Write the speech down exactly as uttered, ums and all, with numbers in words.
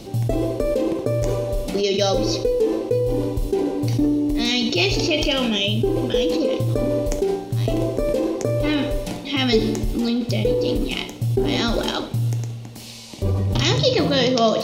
Weird jobs. I guess check out my my channel. I haven't linked anything yet. Well, well. I don't think I'm going to go